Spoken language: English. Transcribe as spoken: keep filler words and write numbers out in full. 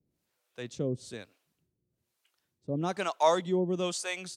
They chose sin. So I'm not going to argue over those things.